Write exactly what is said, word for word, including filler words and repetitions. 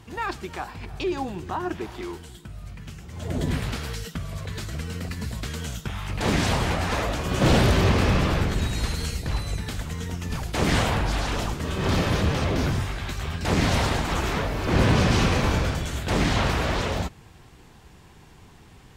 ginnastica e un barbecue.